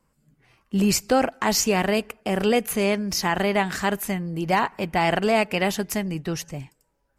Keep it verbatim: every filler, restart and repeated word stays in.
Listor asiarrek erletzeen sarreran jartzen dira eta erleak erasotzen dituzte.